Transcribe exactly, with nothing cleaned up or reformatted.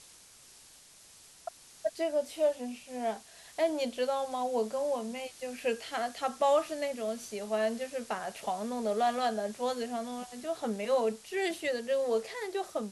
这个确实是，哎，你知道吗？我跟我妹就是她，她包是那种喜欢就是把床弄得乱乱的，桌子上弄得就很没有秩序的，这个我看着就很